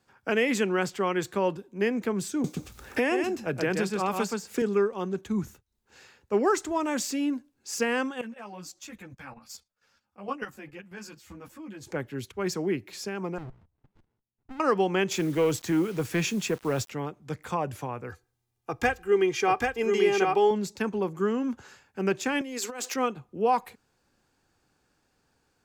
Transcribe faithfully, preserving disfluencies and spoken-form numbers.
An Asian restaurant is called Nin Kum Soup. And, and a, a dentist, dentist office, office, Fiddler on the Tooth. The worst one I've seen, Sam and Ella's Chicken Palace. I wonder if they get visits from the food inspectors twice a week, Sam and Ella. Honorable mention goes to the fish and chip restaurant, The Codfather. A pet grooming shop, pet Indiana shop. Bones Temple of Groom, and the Chinese restaurant Wok